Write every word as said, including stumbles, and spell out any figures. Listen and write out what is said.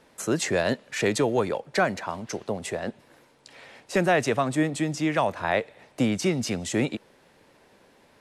词权，谁就握有战场主动权。现在解放军军机绕台，抵近警巡。